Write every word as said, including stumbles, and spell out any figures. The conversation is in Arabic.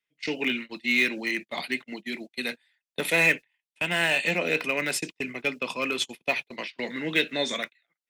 شغل المدير ويبقى عليك مدير وكده، أنت فاهم؟ فأنا إيه رأيك لو أنا سِبت المجال ده خالص وفتحت مشروع من وجهة نظرك يعني؟